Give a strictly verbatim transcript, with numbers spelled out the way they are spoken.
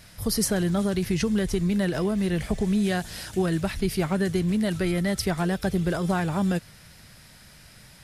خصص للنظر في جملة من الأوامر الحكومية والبحث في عدد من البيانات في علاقة بالأوضاع العامة